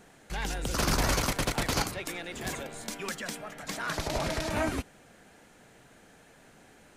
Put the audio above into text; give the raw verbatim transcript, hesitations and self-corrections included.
Manners is I'm not taking any chances. You are just what the Dark Order.